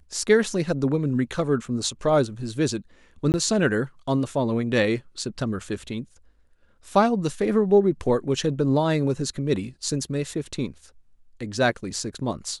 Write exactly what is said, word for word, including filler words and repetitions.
Scarcely had the women recovered from the surprise of his visit when the senator, on the following day, September fifteenth, filed the favorable report which had been lying with his committee since May fifteenth, exactly six months.